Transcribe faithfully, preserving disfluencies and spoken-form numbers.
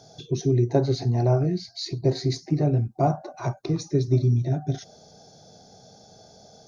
Les possibilitats assenyalades, si persistira l'empat, aquest es dirimirà per sorteig.